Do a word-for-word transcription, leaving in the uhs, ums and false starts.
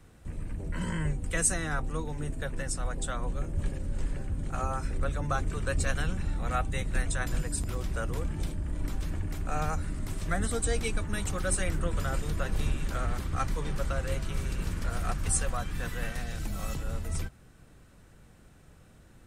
कैसे हैं आप लोग? उम्मीद करते हैं सब अच्छा होगा। Welcome back to the channel और आप देख रहे हैं चैनल एक्सप्लोर द रोड। मैंने सोचा है कि एक अपना एक छोटा सा इंट्रो बना दूं ताकि uh, आपको भी पता रहे कि uh, आप किससे बात कर रहे हैं और बेसिक